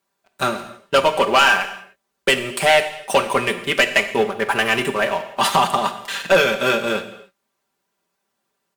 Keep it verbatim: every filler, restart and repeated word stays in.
แล้วปรากฏว่าเป็นแค่คนคนหนึ่งที่ไปแต่งตัวเหมือนเป็นพนักงานที่ถูกไล่ออกเออเออเออ